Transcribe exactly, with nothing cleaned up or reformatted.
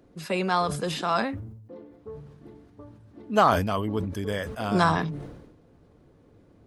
female of the show? No, no, we wouldn't do that. Um, no.